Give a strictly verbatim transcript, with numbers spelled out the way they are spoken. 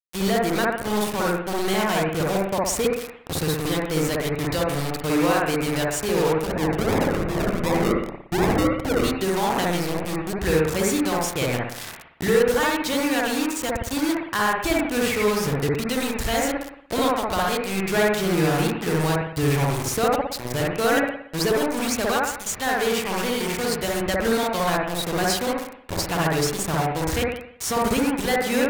Villa des Macrons sur le pont de mer a été renforcée. On se souvient que les agriculteurs de Montreuil avaient déversé au devant la maison du couple présidentiel. Le Dry January sert-il à quelque chose? Depuis deux mille treize, on entend parler du Dry January, le mois de janvier sobre, sans alcool. Nous avons voulu savoir si cela avait changé les choses véritablement dans la consommation. Pour cela, Radio six a rencontré Sandrine Gladieux,